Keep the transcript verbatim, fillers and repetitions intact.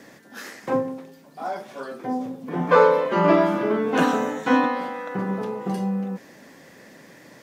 I've heard this.